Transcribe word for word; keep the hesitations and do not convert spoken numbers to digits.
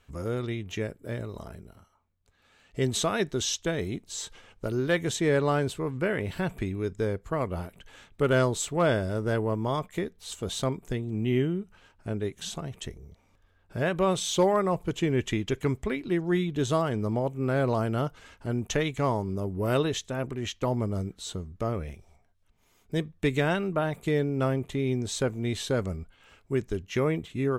VerlyJet airliner. Inside the States, the legacy airlines were very happy with their product, but elsewhere there were markets for something new and exciting. Airbus saw an opportunity to completely redesign the modern airliner and take on the well-established dominance of Boeing. It began back in nineteen seventy-seven with the Joint European